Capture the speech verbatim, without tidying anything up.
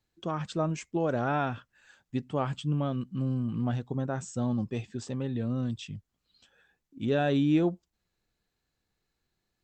VituArt lá no Explorar, VituArt numa, num, numa recomendação, num perfil semelhante. E aí eu